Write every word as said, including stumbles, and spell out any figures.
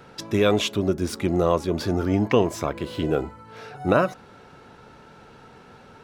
Sternstunde des Gymnasiums in Rinteln, sage ich Ihnen. Nach